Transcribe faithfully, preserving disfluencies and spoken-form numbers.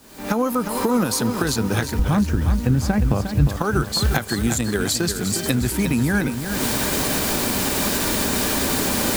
However, Cronus imprisoned the Hecatoncheires and the Cyclops in Tartarus after using their assistance in defeating Uranus.